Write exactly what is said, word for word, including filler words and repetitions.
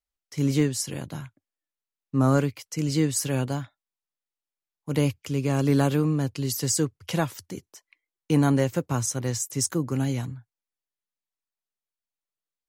till ljusröda, mörk till ljusröda, och det äckliga lilla rummet lystes upp kraftigt innan det förpassades till skuggorna igen.